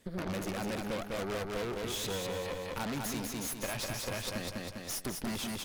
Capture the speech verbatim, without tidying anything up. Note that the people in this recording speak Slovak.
medzi Amerikou a Európou, že ambícií si strašne, strašne stupneš